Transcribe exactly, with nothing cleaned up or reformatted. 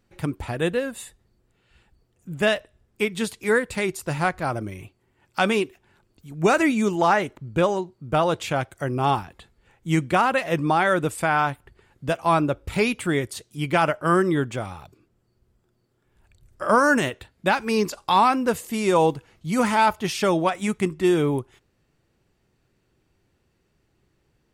competitive that it just irritates the heck out of me. I mean, whether you like Bill Belichick or not, you got to admire the fact that on the Patriots, you got to earn your job. Earn it. That means on the field, you have to show what you can do.